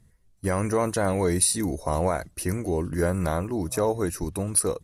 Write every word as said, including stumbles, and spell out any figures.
杨庄站位于西五环外，苹果园南路交汇处东侧，